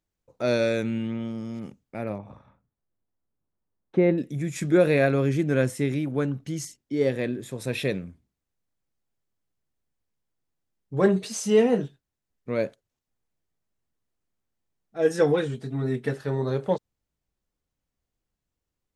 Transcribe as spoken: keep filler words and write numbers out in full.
Euh, alors, quel YouTuber est à l'origine de la série One Piece I R L sur sa chaîne? One Piece I R L? Ouais. Vas-y, en vrai, je vais te demander les quatre éléments de réponse.